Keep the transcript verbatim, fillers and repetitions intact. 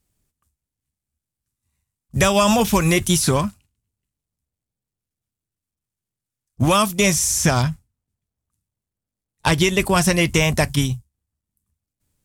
Da wamo fo neti so. Waf den sa. Ajele kwa sa neten taki.